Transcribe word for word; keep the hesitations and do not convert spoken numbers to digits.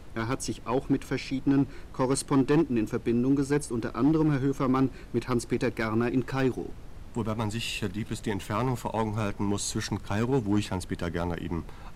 Er hat sich auch mit verschiedenen Korrespondenten in Verbindung gesetzt, unter anderem, Herr Höfermann, mit Hans-Peter Gerner in Kairo. Wobei man sich, Herr Diebles, die Entfernung vor Augen halten muss zwischen Kairo, wo ich Hans-Peter Gerner eben